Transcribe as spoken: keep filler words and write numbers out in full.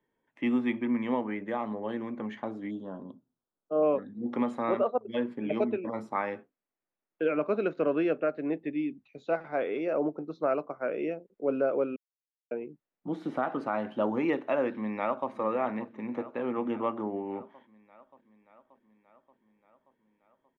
في جزء كبير من يومك بيضيع على الموبايل وأنت مش حاسس بيه يعني. اه. يعني ممكن مثلا وانت أمسك اصلا الموبايل في اليوم العلاقات ال- ثمان ساعات. العلاقات الافتراضيه بتاعت النت دي بتحسها حقيقيه او ممكن تصنع علاقه حقيقيه ولا ولا يعني؟ بص، ساعات وساعات. لو هي اتقلبت من علاقة افتراضية على النت إن أنت تقابل وجه لوجه و...